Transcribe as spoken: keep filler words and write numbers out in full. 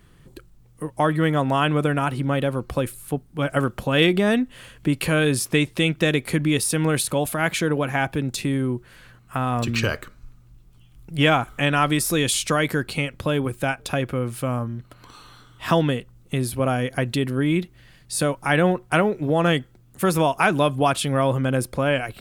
arguing online whether or not he might ever play fo- ever play again, because they think that it could be a similar skull fracture to what happened to um, to Cech. Yeah, and obviously a striker can't play with that type of um, helmet, is what I, I did read. So I don't I don't want to. First of all, I love watching Raul Jimenez play. I